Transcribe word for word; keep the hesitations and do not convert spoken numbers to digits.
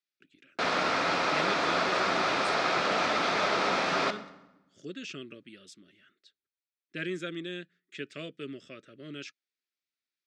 خودشان را بیازمایند. در این زمینه کتاب به مخاطبانش